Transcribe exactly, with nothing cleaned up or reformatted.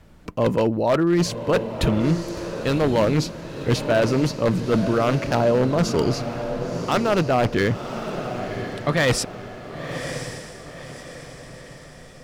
of a watery sputum in the lungs or spasms of the bronchial muscles. I'm not a doctor. Okay, so